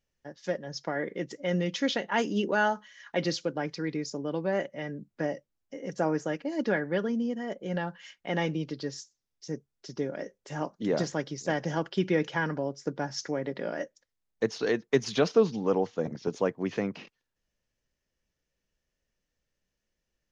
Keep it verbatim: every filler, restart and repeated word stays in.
fitness part. It's in nutrition. I eat well. I just would like to reduce a little bit. And, but it's always like, eh, do I really need it? You know, and I need to just, to, to do it to help, yeah. just like you said, to help keep you accountable. It's the best way to do it. It's, it, it's just those little things. It's like, we think